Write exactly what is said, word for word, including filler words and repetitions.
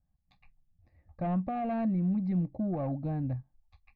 Kampala ni mji mkuu wa Uganda.